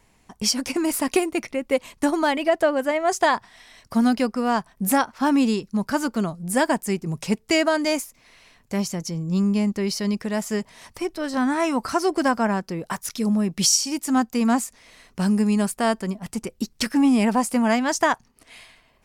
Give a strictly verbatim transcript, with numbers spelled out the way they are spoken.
一生懸命叫んでくれてどうもありがとうございました。この曲はザ・ファミリー、もう家族のザがついても決定版です。私たち人間と一緒に暮らすペットじゃないよ家族だからという熱き思いびっしり詰まっています。番組のスタートに当てていっきょくめに選ばせてもらいました。